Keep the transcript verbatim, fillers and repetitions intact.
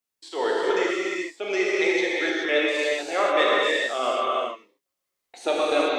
stories. Some of these, some of these ancient Greek myths, and they are myths. Um, some of them